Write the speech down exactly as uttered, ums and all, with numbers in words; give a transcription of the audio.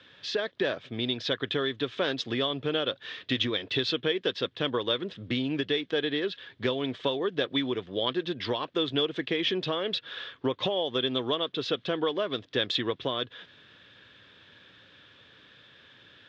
SecDef, meaning Secretary of Defense Leon Panetta. Did you anticipate that September eleventh being the date that it is, going forward, that we would have wanted to drop those notification times? Recall that in the run-up to September eleventh, Dempsey replied,